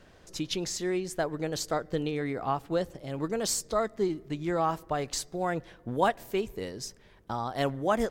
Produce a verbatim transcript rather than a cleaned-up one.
teaching series that we're going to start the new year off with, and we're going to start the, the year off by exploring what faith is uh, and what it